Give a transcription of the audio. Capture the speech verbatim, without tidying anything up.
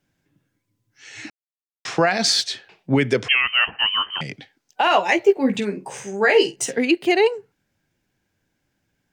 Pressed with the... Oh, I think we're doing great. Are you kidding?